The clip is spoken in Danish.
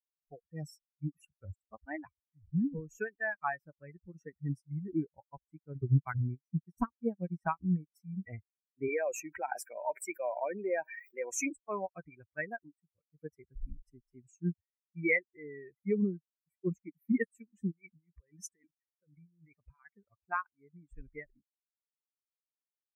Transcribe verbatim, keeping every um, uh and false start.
får deres livs første kop briller. Mm. På søndag rejser brilleproducent Hans Lilleø og optiker Lone Bange Nielsen til Zambia, hvor de sammen med et team af læger og sygeplejersker og optikere og øjenlæger laver synsprøver og deler briller ud til folk, der fortæller de til T V Syd. I alt øh, fire hundrede, undskyld, fire tusind nye brillestil, som lige nu ligger pakket og klar hjemme i Sønderbjerg.